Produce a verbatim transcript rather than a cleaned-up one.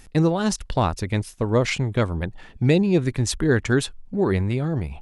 In the last plots against the Russian government, many of the conspirators were in the army.